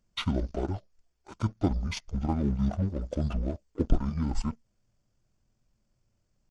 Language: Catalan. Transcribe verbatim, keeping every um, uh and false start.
Si l'empara, aquest permís podrà gaudir-lo el cònjuge o parella de fet.